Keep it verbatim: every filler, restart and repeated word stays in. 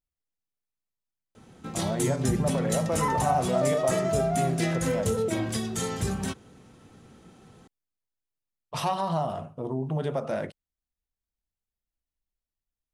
हाँ यार देखना पड़ेगा, पर हाँ हल्द्वानी के पास ही तो इतनी दिक्कत नहीं आ रही। हाँ हाँ हाँ, रूट मुझे पता है।